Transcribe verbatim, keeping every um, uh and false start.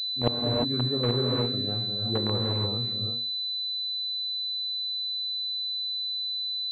Mantıklı gözle bakıyorsun ya. Yama